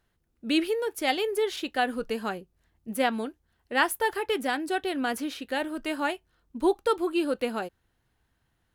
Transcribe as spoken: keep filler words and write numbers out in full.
বিভিন্ন চ্যালেঞ্জের শিকার হতে হয়, যেমন রাস্তাঘাটে যানজটের মাঝে শিকার হতে হয়, ভুক্তভোগী হতে হয়।